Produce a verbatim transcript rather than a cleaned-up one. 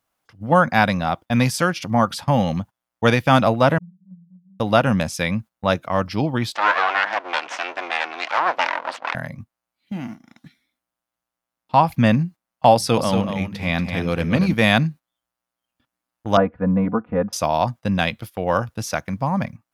weren't adding up, and they searched Mark's home, where they found a letter, the letter missing, like our jewelry store owner had mentioned the man in the elevator was wearing. Hmm. Hoffman also, also owned, owned a tan, tan Toyota, Toyota minivan, like the neighbor kid saw the night before the second bombing.